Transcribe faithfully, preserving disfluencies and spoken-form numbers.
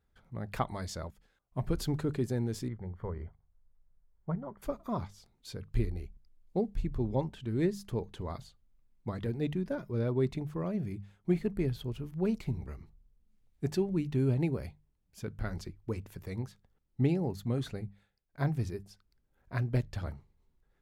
and I cut myself. I'll put some cookies in this evening for you. Why not for us? Said Peony. All people want to do is talk to us. Why don't they do that while they're waiting for Ivy? We could be a sort of waiting room. It's all we do anyway, said Pansy. Wait for things. Meals, mostly, and visits, and bedtime.